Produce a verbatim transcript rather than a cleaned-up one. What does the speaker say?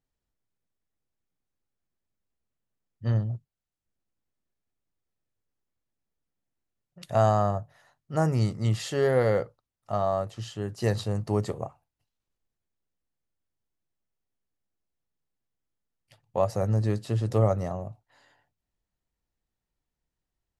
嗯。啊，那你你是呃，就是健身多久了？哇塞，那就这是多少年了？